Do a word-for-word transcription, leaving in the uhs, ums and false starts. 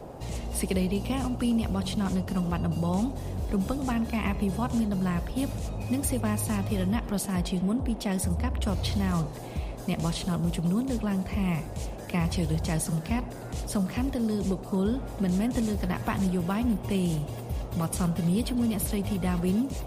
សេចក្តីរាយការណ៍អំពីអ្នកបោះឆ្នោតនៅក្នុងបាត់ដំបងរំពឹងបានការអភិវឌ្ឍមានតម្លាភាពនិងសេវាសាធារណៈប្រសើរជាងមុនពីចៅសង្កាត់ជាប់ឆ្នោតអ្នកបោះឆ្នោតមួយចំនួនលើកឡើងថាការជ្រើសរើសចៅសង្កាត់សំខាន់ទៅលើបុគ្គលមិនមែនទៅលើគណៈបកនយោបាយនោះទេបទសន្ទនាជាមួយអ្នកស្រីធីតាវិញ